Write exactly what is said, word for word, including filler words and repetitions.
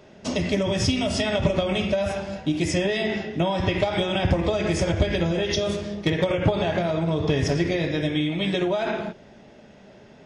es que los vecinos sean los protagonistas y que se dé, ¿no?, este cambio de una vez por todas y que se respeten los derechos que les corresponden a cada uno de ustedes. Así que desde mi humilde lugar